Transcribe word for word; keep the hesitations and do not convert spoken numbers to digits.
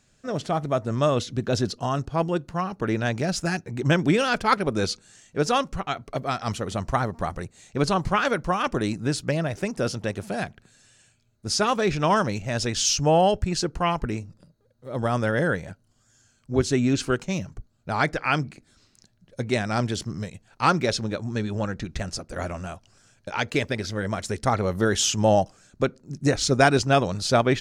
That was talked about the most because it's on public property, and I guess that, remember, we and I have talked about this. If it's on, uh, I'm sorry, it's on private property. If it's on private property, this ban, I think, doesn't take effect. The Salvation Army has a small piece of property around their area, which they use for a camp. Now, I, I'm, again, I'm just me. I'm guessing we got maybe one or two tents up there. I don't know. I can't think it's very much. They talked about very small, but yes. So that is another one. Salvation